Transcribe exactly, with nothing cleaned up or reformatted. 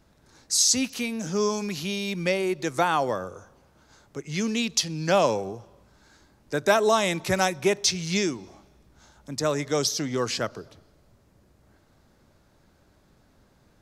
seeking whom he may devour. But you need to know that that lion cannot get to you until he goes through your shepherd.